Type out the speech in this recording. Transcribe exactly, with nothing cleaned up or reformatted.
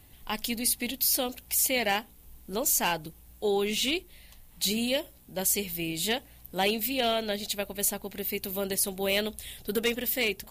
aqui do Espírito Santo, que será lançado hoje, dia da cerveja, lá em Viana. A gente vai conversar com o prefeito Wanderson Bueno. Tudo bem, prefeito?